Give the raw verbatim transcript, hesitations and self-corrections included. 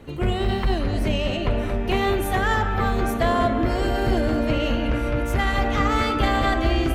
Can't stop, won't stop moving. It's like I got this